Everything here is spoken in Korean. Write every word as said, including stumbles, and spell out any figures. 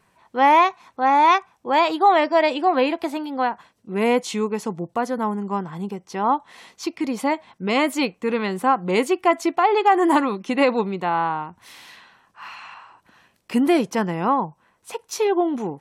왜? 왜? 왜? 이건 왜 그래? 이건 왜 이렇게 생긴 거야? 왜 지옥에서 못 빠져나오는 건 아니겠죠? 시크릿의 매직 들으면서 매직같이 빨리 가는 하루 기대해봅니다. 근데 있잖아요. 색칠 공부,